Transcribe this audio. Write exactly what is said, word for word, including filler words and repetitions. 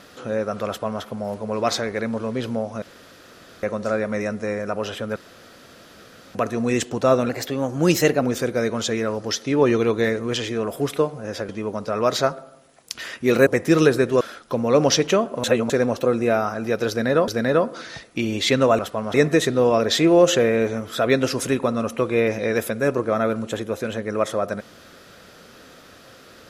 Eh, tanto Las Palmas como, como el Barça, que queremos lo mismo, eh, contraria mediante la posesión de un partido muy disputado en el que estuvimos muy cerca, muy cerca de conseguir algo positivo. Yo creo que hubiese sido lo justo, ese objetivo contra el Barça. Y el repetirles de tu como lo hemos hecho, o sea, se demostró el día el día tres de enero, de enero y siendo Las Palmas valientes, siendo agresivos, eh, sabiendo sufrir cuando nos toque eh, defender, porque van a haber muchas situaciones en que el Barça va a tener